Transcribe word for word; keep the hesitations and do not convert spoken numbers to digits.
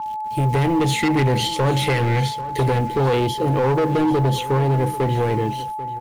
He then distributed sledgehammers to the employees and ordered them to destroy the refrigerators.